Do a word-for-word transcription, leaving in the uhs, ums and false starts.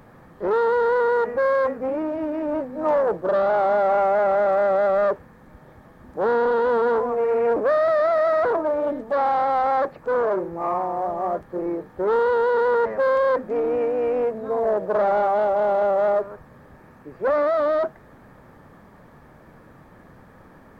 e bendigno брат, помилуй батько й мати, тебе бідно, брат, як